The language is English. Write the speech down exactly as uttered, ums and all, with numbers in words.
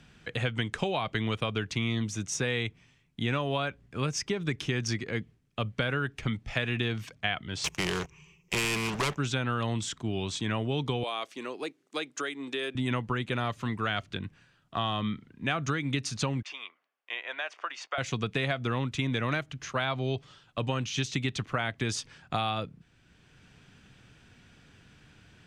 have been co-oping with other teams that say, you know what, let's give the kids a, a, a better competitive atmosphere and represent our own schools. You know, we'll go off, you know, like like Drayton did, you know, breaking off from Grafton. Um, now Drayton gets its own team, and, and that's pretty special that they have their own team. They don't have to travel a bunch just to get to practice. Uh,